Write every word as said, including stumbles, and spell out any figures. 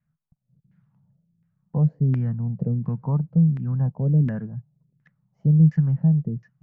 Poseían un tronco corto y una cola larga, siendo semejantes